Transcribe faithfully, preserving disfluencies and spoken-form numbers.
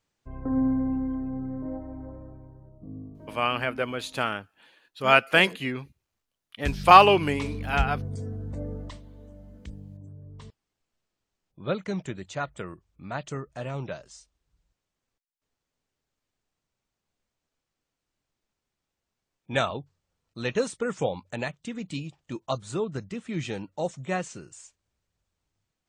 If I don't have that much time. So I thank you and follow me. I, I've... Welcome to the chapter Matter Around Us. Now, let us perform an activity to observe the diffusion of gases.